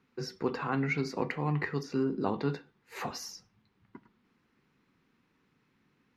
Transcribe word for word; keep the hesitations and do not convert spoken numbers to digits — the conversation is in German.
Das botanisches Autorenkürzel lautet Voss.